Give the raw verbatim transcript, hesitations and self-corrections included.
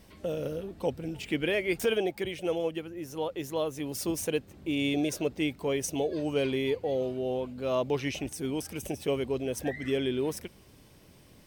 Koprivnički breg. Crveni križ nam ovdje izlazi u susret i mi smo ti koji smo uveli ovoga božićnicu i uskrsnicu. Ove godine smo podijelili uskrsnicu.